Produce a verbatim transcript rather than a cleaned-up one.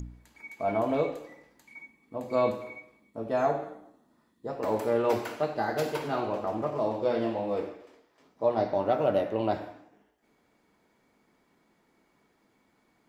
và nấu nước, nấu cơm, nấu cháo rất là ok luôn. Tất cả các chức năng hoạt động rất là ok nha mọi người. Con này còn rất là đẹp luôn này.